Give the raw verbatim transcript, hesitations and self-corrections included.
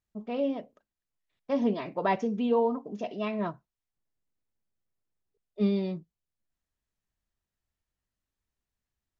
cái cái hình ảnh của bà trên video nó cũng chạy nhanh rồi. Ừ.